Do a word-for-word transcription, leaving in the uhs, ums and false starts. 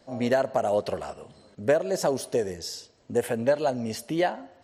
mirar para otro lado. Verles a ustedes defender la amnistía